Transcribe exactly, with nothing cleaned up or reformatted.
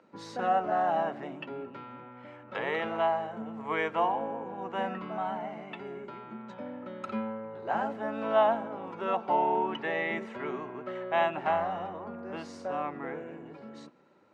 So loving, they love with all their might. Love and love the whole day through, and how the summers